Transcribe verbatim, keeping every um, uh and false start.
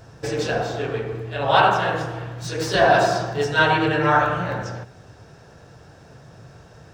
success, do we? And a lot of times, success is not even in our hands.